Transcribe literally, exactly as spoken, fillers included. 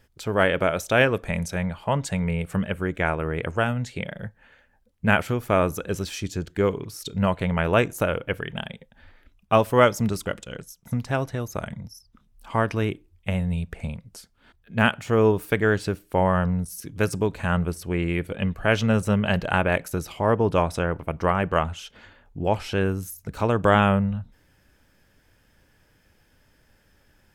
to write about a style of painting haunting me from every gallery around here. Natural fuzz is a sheeted ghost knocking my lights out every night. I'll throw out some descriptors, some telltale signs. Hardly any paint. Natural figurative forms, visible canvas weave, impressionism and Abex's horrible daughter with a dry brush, washes, the colour brown.